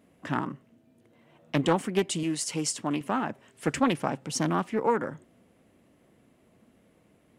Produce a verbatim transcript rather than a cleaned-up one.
com. And don't forget to use Taste twenty-five for twenty-five percent off your order.